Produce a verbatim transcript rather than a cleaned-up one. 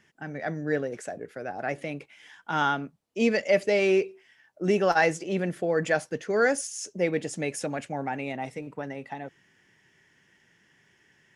I'm I'm really excited for that. I think um, even if they legalized even for just the tourists, they would just make so much more money. And I think when they kind of